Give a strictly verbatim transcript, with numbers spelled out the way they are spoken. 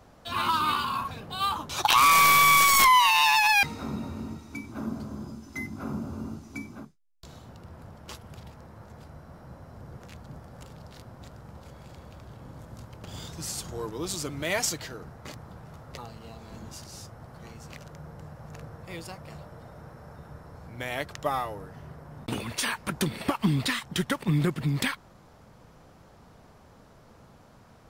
This is horrible. This is a massacre. Oh yeah, man, this is crazy. Hey, who's that guy? Mac Bauer.